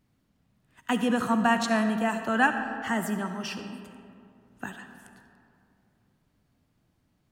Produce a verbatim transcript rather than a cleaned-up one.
اگه بخوام بچه رو نگه دارم هزینه هاشو میده. و رفت.